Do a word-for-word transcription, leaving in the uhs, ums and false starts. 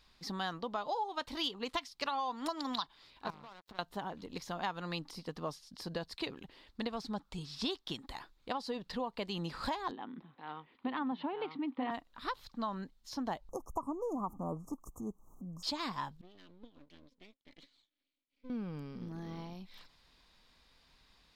liksom ändå bara, åh vad trevligt, tack ska du ha. Alltså bara för att, liksom, även om jag inte tyckte att det var så dödskul. Men det var som att det gick inte. Jag var så uttråkad in i själen. Ja. Men annars har jag liksom ja. inte haft någon sån där... Äkta, har ni haft några riktigt jävla... Mm, nej.